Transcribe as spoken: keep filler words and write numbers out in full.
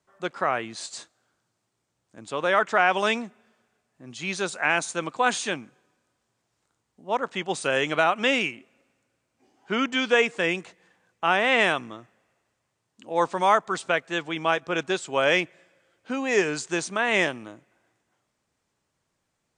the Christ. And so they are traveling, and Jesus asks them a question. What are people saying about me? Who do they think I am? Or from our perspective, we might put it this way, who is this man?